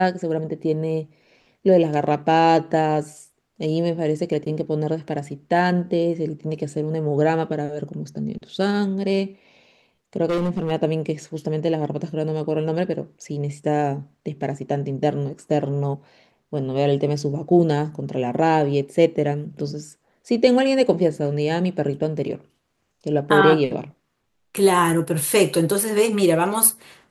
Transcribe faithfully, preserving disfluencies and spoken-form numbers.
que seguramente tiene lo de las garrapatas. Ahí me parece que le tienen que poner desparasitantes, se le tiene que hacer un hemograma para ver cómo está en tu sangre. Creo que hay una enfermedad también que es justamente las garrapatas, creo no me acuerdo el nombre, pero sí necesita desparasitante interno, externo. Bueno, ver el tema de sus vacunas contra la rabia, etcétera. Entonces, sí tengo a alguien de confianza, donde ya mi perrito anterior, que la podría Ah, llevar. claro, perfecto. Entonces, ves, mira, vamos.